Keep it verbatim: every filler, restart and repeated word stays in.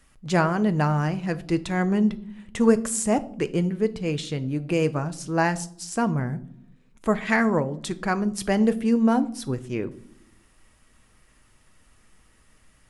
John and I have determined to accept the invitation you gave us last summer for Harold to come and spend a few months with you.